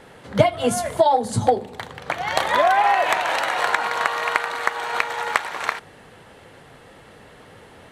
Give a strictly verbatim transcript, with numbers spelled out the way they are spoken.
That is false hope.